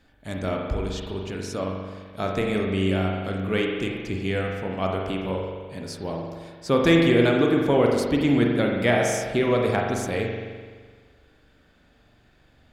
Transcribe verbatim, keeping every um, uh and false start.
and uh, Polish culture. So I think it'll be uh, a great thing to hear from other people and as well. So thank you, and I'm looking forward to speaking with our guests, hear what they have to say.